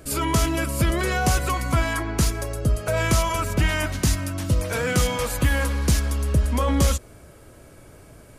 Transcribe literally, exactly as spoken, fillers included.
Mann, jetzt sind wir also Fame. Ey, yo, was geht? Ey, yo, was geht? Mama.